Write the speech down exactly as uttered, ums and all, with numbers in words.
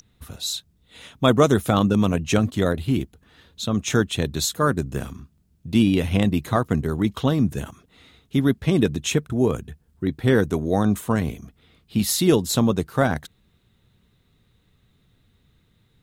My brother found them on a junkyard heap. Some church had discarded them. Dee, a handy carpenter, reclaimed them. He repainted the chipped wood, repaired the worn frame. He sealed some of the cracks